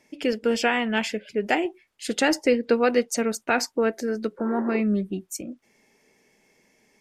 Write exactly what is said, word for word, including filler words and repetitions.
Настільки зближає наших людей, що часто їх доводиться розтаскувати за допомогою міліції.